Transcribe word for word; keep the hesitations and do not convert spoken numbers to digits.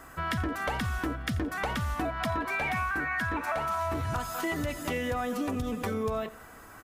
असल के यही दुआ